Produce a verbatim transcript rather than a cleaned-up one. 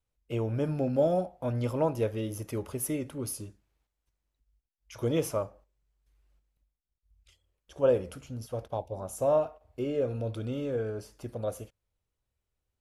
Et au même moment, en Irlande, il y avait, ils étaient oppressés et tout aussi. Tu connais ça? Du coup, voilà, il y avait toute une histoire par rapport à ça. Et à un moment donné, euh, c'était pendant la sécurité.